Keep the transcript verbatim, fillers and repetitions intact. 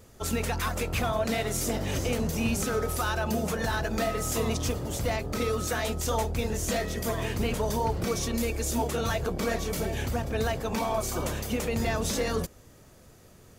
Nigga, I could count on Edison. M D certified, I move a lot of medicine. These triple stack pills, I ain't talking Excedrin. Neighborhood pusher nigga, smoking like a brethren. Rapping like a monster, giving out shells.